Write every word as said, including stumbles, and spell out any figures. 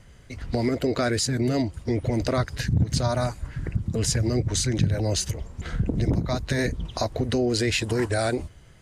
În momentul în care semnăm un contract cu țara, îl semnăm cu sângele nostru. Din păcate, acum douăzeci și doi de ani,